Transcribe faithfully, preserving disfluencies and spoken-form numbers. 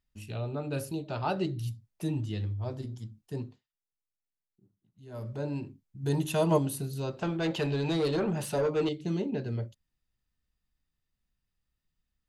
Yalandan dersini iptal. Hadi gittin diyelim. Hadi gittin. Ya ben beni çağırmamışsınız zaten. Ben kendiliğinden geliyorum. Hesaba beni eklemeyin ne demek?